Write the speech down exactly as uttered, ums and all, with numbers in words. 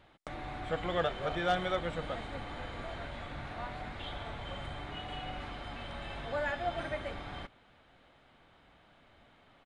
షర్ట్లు కూడా ప్రతి దాని మీద ఒక షర్ట్.